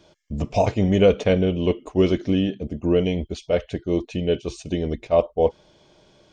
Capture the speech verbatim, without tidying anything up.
The parking meter attendant looked quizzically at the grinning, bespectacled teenager sitting in the cardboard